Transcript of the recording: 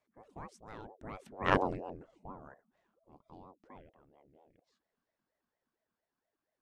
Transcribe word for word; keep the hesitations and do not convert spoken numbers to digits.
Of course, they breath rattling before. I will pray it on their knees.